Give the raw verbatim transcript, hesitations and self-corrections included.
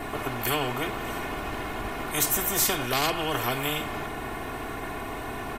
उद्योग स्थिति से लाभ और हानि